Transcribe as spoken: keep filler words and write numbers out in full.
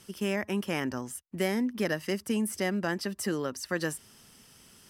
care and candles. Then get a fifteen stem bunch of tulips for just